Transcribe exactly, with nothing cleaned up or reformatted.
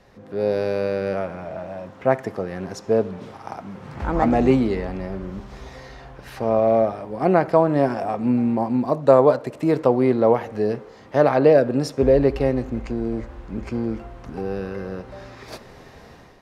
براكتيكال يعني اسباب عملية, عملية يعني. ف وانا كوني مقضى وقت كتير طويل لوحدي، هالعلاقة بالنسبة لي كانت مثل مثل